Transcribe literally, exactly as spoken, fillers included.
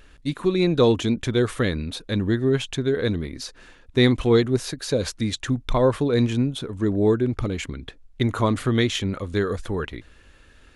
Equally indulgent to their friends and rigorous to their enemies, they employed with success these two powerful engines of reward and punishment in confirmation of their authority.